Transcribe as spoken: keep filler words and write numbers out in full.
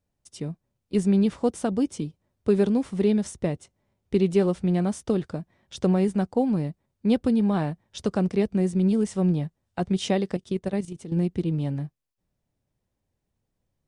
изменив ход событий, повернув время вспять, переделав меня настолько, что мои знакомые, не понимая, что конкретно изменилось во мне, отмечали какие-то разительные перемены.